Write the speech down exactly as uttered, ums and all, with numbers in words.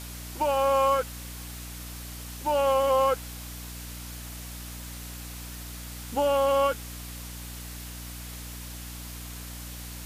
What? What? What?